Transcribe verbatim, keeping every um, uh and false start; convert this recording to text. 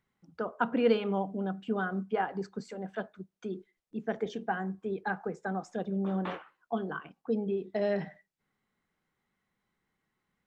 apriremo una più ampia discussione fra tutti i partecipanti a questa nostra riunione online. Quindi eh,